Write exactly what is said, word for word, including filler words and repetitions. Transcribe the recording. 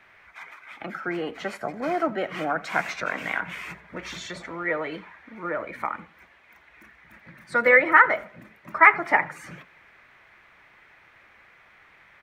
and create just a little bit more texture in there, which is just really, really fun. So there you have it, Crackle Tex.